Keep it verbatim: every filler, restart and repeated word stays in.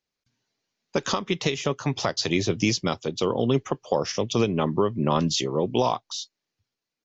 The computational complexities of these methods are only proportional to the number of non-zero blocks.